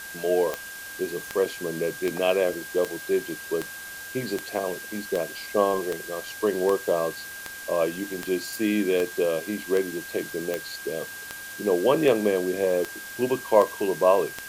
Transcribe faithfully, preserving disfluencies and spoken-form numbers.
Moore is a freshman that did not average double digits, but he's a talent. He's gotten stronger in our spring workouts. Uh, you can just see that uh, he's ready to take the next step. You know, one young man we had, Boubacar Coulibaly.